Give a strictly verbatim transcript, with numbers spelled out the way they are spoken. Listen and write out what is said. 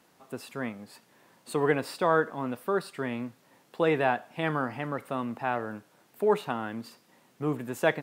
the strings. So we're going to start on the first string, play that hammer, hammer, thumb pattern four times, move to the second